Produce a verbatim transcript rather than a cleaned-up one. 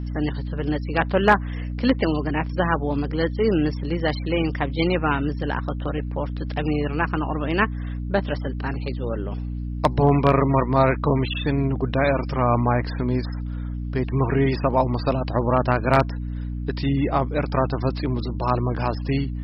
سنة خسبنا سيجات الله كلتهم وجنات ذهب ومجلسي مثل ليزا شلين كاب جنيفا مثل أخذ ريبورت أميرنا خنا أربعين بتر سلطان حجوله أبوهم بر مرمار كوميشن قداء إرترا مايك سميث بيت مغري سبع مسألة عبرات عقرات تي أب إرترا تفتي مزبها المجهزتي